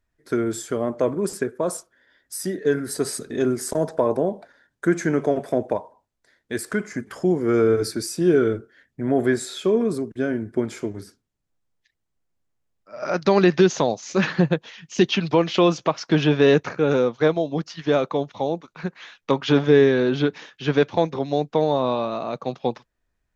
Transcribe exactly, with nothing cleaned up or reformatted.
euh, sur un tableau s'effacent si elles, se- elles sentent, pardon, que tu ne comprends pas. Est-ce que tu trouves euh, ceci euh, une mauvaise chose ou bien une bonne chose? Euh, Dans les deux sens. C'est une bonne chose parce que je vais être euh, vraiment motivé à comprendre. Donc, je vais, je, je vais prendre mon temps à, à comprendre.